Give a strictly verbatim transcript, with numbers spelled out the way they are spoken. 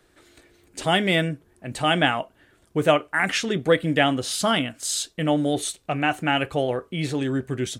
time in and time out without actually breaking down the science in almost a mathematical or easily reproducible